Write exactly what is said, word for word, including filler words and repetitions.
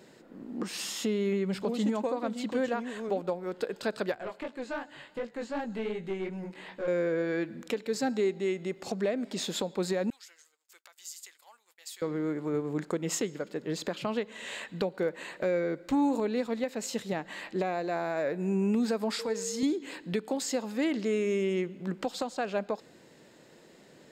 Je continue oui, encore toi, un petit continue, peu là. Oui. Bon, donc très très bien. Alors quelques-uns, quelques-uns des, des, euh, quelques-uns des, des, des problèmes qui se sont posés à nous. Je, je ne veux pas visiter le Grand Louvre, bien sûr. Vous, vous, vous le connaissez. Il va peut-être, j'espère, changer. Donc, euh, pour les reliefs assyriens, la, la, nous avons choisi de conserver les, le pourcentage important.